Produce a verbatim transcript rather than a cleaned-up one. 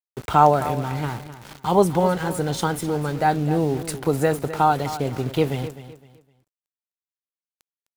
the power in my hand. I was born as an Ashanti woman that knew to possess the power that she had been given.